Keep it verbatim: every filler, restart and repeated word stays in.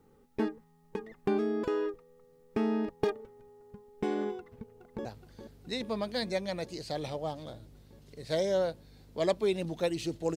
Jadi pemanggang jangan nak salah orang lah. Saya walaupun ini bukan isu politik.